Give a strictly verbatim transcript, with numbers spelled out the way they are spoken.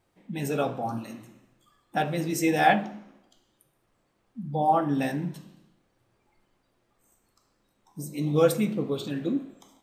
measure of bond length. That means we say that bond length is inversely proportional to